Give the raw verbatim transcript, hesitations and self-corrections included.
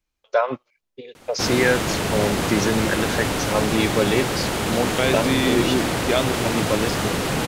verdammt viel passiert und die sind im Endeffekt, haben die überlebt, Weil monatelang sie durch die anderen Kannibalisten.